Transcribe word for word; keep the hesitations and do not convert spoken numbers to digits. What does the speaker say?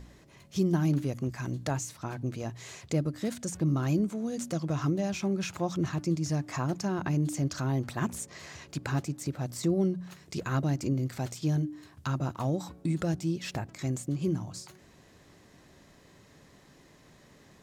hineinwirken kann, das fragen wir. Der Begriff des Gemeinwohls, darüber haben wir ja schon gesprochen, hat in dieser Charta einen zentralen Platz. Die Partizipation, die Arbeit in den Quartieren, aber auch über die Stadtgrenzen hinaus.